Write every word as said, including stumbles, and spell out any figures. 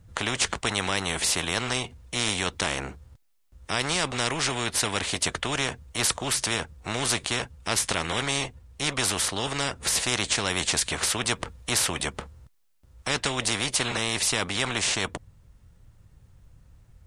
ключ к пониманию Вселенной и ее тайн. Они обнаруживаются в архитектуре, искусстве, музыке, астрономии и, безусловно, в сфере человеческих судеб и судеб. Это удивительное и всеобъемлющее